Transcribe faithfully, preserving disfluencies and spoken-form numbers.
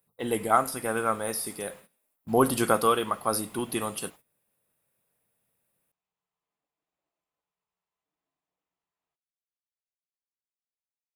eleganza che aveva Messi che molti giocatori, ma quasi tutti non ce l'hanno.